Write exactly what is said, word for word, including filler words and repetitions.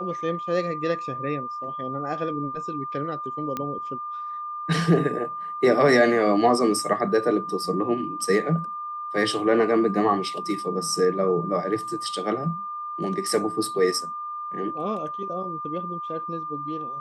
بس هي مش حاجة هتجيلك شهريا الصراحة، يعني أنا أغلب الناس اللي بيتكلموا على التليفون بقول لهم اقفل. هي اه يعني هو معظم الصراحة الداتا اللي بتوصل لهم سيئة. فهي شغلانة جنب الجامعة مش لطيفة، بس لو لو عرفت تشتغلها هم بيكسبوا فلوس كويسة. فاهم؟ اه أكيد، اه أنت بياخدوا مش عارف نسبة كبيرة.